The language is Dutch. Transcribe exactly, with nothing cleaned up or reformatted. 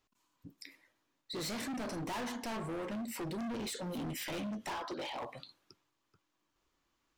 Ze zeggen dat een duizendtal woorden voldoende is om je in een vreemde taal te behelpen.